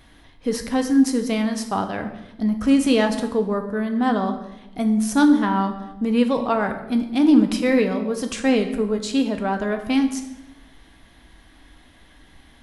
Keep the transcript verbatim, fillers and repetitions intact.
his cousin Susanna's father, an ecclesiastical worker in metal, and somehow medieval art in any material was a trade for which he had rather a fancy.